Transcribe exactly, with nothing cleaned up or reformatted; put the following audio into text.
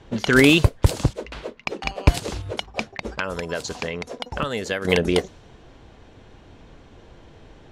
Three? I don't think that's a thing. I don't think it's ever gonna be a